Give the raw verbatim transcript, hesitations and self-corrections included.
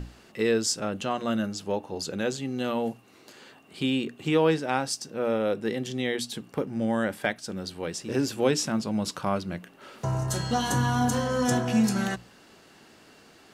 is uh, John Lennon's vocals. And as you know, he he always asked uh, the engineers to put more effects on his voice. His voice sounds almost cosmic.